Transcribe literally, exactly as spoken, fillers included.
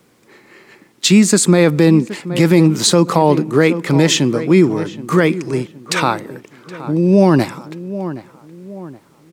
Jesus may have been giving the so-called Great Commission, but we were greatly tired, worn out.